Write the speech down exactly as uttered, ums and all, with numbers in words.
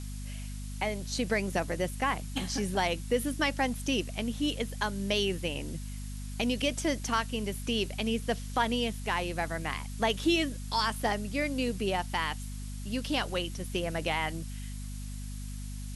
And she brings over this guy. And she's like, this is my friend Steve. And he is amazing. And you get to talking to Steve, and he's the funniest guy you've ever met. Like, he is awesome. Your new B F Fs. You can't wait to see him again.